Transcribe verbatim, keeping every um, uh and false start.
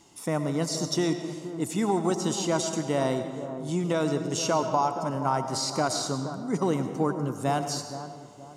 Family Institute. If you were with us yesterday, you know that Michelle Bachman and I discussed some really important events